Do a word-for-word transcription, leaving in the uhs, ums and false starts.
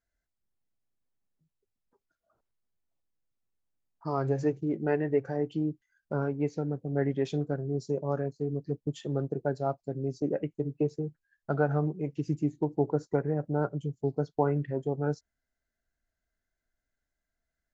हाँ, जैसे कि मैंने देखा है कि अ, ये सब मतलब मेडिटेशन करने से और ऐसे मतलब कुछ मंत्र का जाप करने से या एक तरीके से अगर हम एक किसी चीज को फोकस कर रहे हैं, अपना जो फोकस पॉइंट है, जो हमारा